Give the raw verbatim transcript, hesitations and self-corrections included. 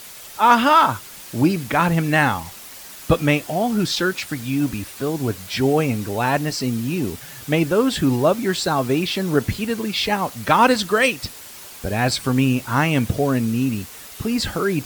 Aha! We've got him now. But may all who search for you be filled with joy and gladness in you. May those who love your salvation repeatedly shout, God is great! But as for me, I am poor and needy. Please hurry